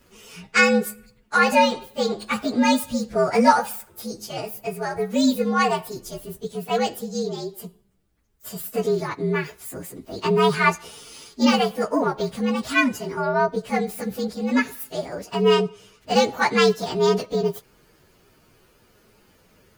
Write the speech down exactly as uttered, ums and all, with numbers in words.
And I don't think, I think most people, a lot of teachers as well, the reason why they're teachers is because they went to uni to, to study like maths or something, and they had, you know, they thought, oh, I'll become an accountant, or I'll become something in the maths field, and then they don't quite make it, and they end up being a